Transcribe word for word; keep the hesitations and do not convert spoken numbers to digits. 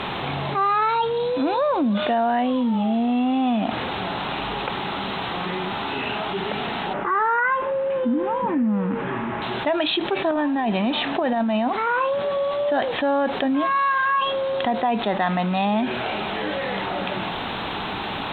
うん、かわいいね。うん。ダメ、尻尾触らないでね。尻尾はダメよ。そ、そーっとね。叩いちゃダメね。